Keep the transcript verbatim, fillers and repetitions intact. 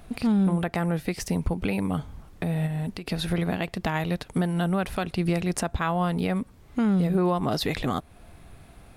Mm. Nogen, der gerne vil fikse dine problemer. Øh, det kan jo selvfølgelig være rigtig dejligt. Men når nu at folk de virkelig tager poweren hjem, mm. jeg øver mig også virkelig meget